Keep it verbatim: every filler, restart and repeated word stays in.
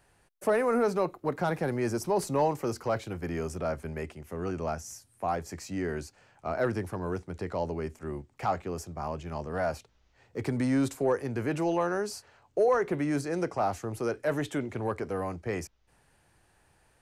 For anyone who doesn't know what Khan Academy is, it's most known for this collection of videos that I've been making for really the last five, six years. Uh, everything from arithmetic all the way through calculus and biology and all the rest. It can be used for individual learners, or it can be used in the classroom so that every student can work at their own pace.